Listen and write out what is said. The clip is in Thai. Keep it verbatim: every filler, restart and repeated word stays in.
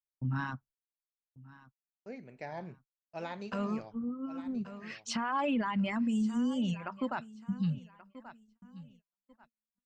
มากมากเฮ้ยเหมือนกันเออร้านนี้เอก็มีเหรออใช่ร้านเนี้ยมีแล้วคือแบบอือหือ